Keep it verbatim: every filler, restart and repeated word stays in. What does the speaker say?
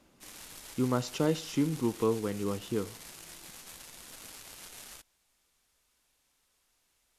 YOU must Try Stream Grouper when YOU Are here